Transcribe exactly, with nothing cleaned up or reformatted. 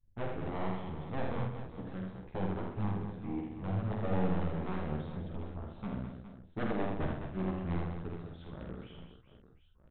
After the auction was over, Successful killed the pound speed, one hundred dollars and twenty-five cents. Level up, eighty-three subscribers.